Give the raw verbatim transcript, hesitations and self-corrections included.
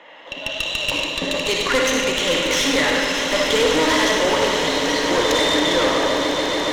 It quickly became clear that Gabriel had more influence with Wood than Monroe.